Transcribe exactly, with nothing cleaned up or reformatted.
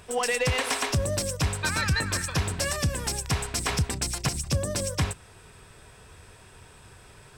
What it is?